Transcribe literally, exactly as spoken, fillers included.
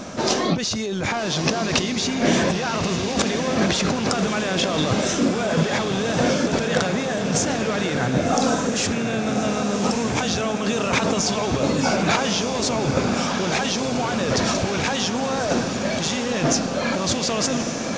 باش الحاج نتاعنا كي يمشي يعرف الظروف اللي هو باش يكون قادم عليها ان شاء الله، وبحول الله بالطريقه هذه نسهلوا عليه نحن، مش نقولوا الحج راهو من غير حتى صعوبه، الحج هو صعوبه، والحج هو معاناه، والحج هو جهاد. الرسول صلى الله عليه وسلم